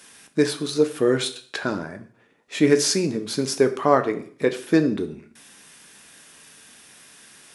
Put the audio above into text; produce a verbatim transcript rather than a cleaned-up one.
This was the first time she had seen him since their parting at Findon.